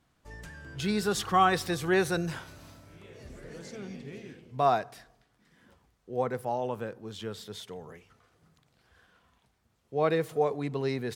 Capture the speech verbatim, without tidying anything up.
Jesus Christ is risen. He is risen indeed. But what if all of it was just a story? What if what we believe is